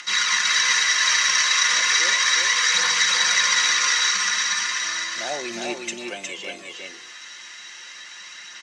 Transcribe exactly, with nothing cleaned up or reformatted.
Now we need to bring it in.